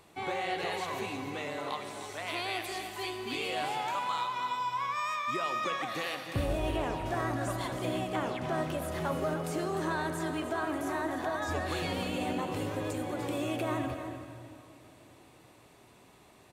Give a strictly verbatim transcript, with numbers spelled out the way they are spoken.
Badass female. Hands up in the air. Come on. Yo, break it down. Big out bottles, big out buckets. I work too hard to be ballin' on a budget. Yeah, my people do a big out.